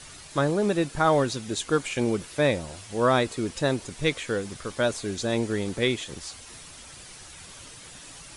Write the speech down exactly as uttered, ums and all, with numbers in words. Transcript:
My limited powers of description would fail, were I to attempt a picture of the professor's angry impatience.